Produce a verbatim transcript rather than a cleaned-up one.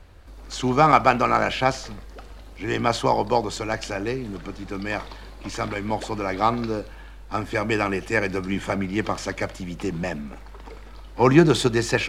Souvent, abandonnant la chasse, je vais m'asseoir au bord de ce lac salé, une petite mer qui semble un morceau de la grande, enfermé dans les terres et devenu familier par sa captivité même. Au lieu de ce dessèchement,